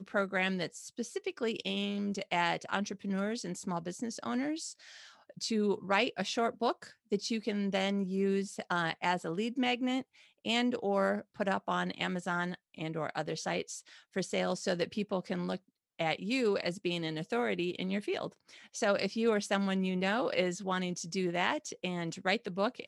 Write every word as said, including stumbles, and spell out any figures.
program that's specifically aimed at entrepreneurs and small business owners to write a short book that you can then use uh, as a lead magnet and or put up on Amazon and or other sites for sale so that people can look at you as being an authority in your field. So if you or someone you know is wanting to do that and write the book